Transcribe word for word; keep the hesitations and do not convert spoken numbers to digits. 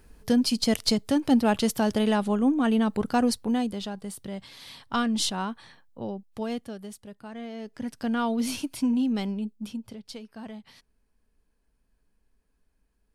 Cercetând și cercetând pentru acest al treilea volum, Alina Purcaru, spuneai deja despre Anșa, o poetă despre care cred că n-a auzit nimeni dintre cei care